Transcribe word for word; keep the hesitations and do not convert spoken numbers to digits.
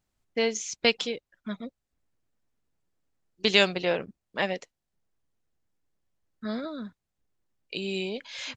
Siz peki, hı hı, biliyorum biliyorum. Evet. Ha, iyi.